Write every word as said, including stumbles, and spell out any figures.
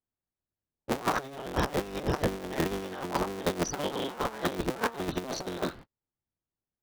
وخير الهدي هدي نبينا محمد صلى الله عليه وآله وسلم